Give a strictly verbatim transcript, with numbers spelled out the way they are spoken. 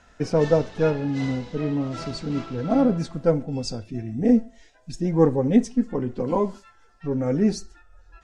S-au dat chiar în prima sesiune plenară, discutăm cu musafirii mei. Este Igor Volnițchi, politolog, jurnalist,